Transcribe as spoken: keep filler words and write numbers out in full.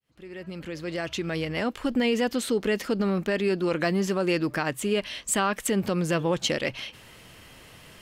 Privrednim proizvođačima je neophodna i zato su u prethodnom periodu organizovali edukacije sa akcentom za voćare.